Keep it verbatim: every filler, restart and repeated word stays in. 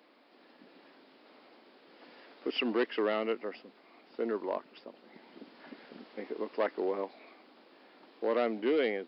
Put some bricks around it or some cinder block or something. Make it look like a well. What I'm doing is